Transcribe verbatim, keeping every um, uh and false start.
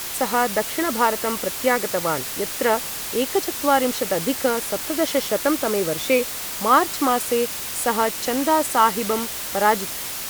सः दक्षिणभारतं प्रत्यागतवान्, यत्र एकचत्वारिंशदधिक सप्तदशशतं तमे वर्षे मार्च् मासे सः चन्दा साहिबं पराजितवान्।